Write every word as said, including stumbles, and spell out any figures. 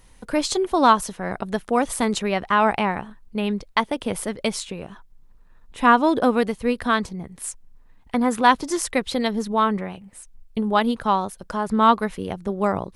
a Christian philosopher of the fourth century of our era named Ethicus of Istria, traveled over the three continents and has left a description of his wanderings in what he calls a cosmography of the world.